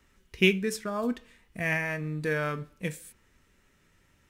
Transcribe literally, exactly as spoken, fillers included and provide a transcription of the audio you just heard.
take this route. And uh, if